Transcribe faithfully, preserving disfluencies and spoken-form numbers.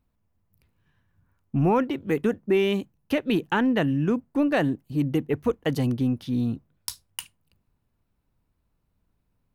Moodiɓɓe ɗuuɗɓe keɓii anndal luggungal hidde ɓe puɗɗa jannginki.